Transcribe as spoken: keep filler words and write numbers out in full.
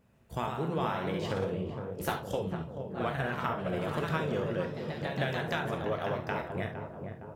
ความวุ่นวายในเชิงสังคมวัฒนธรรมอะไรเงี้ยค่อนข้างเยอะเลยดังนั้นการสำรวจอวกาศเนี่ย